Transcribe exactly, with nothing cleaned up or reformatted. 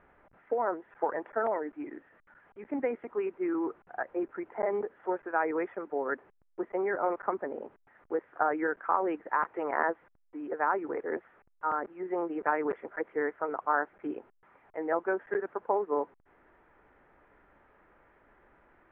forms for internal reviews. You can basically do a pretend source evaluation board within your own company with uh, your colleagues acting as the evaluators uh, using the evaluation criteria from the R F P. And they'll go through the proposal